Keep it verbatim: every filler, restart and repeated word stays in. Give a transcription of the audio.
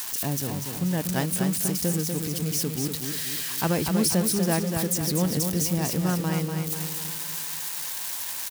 Also hundertdreiundfünfzig, das ist wirklich nicht so gut. Aber ich muss dazu sagen, Präzision ist bisher immer mein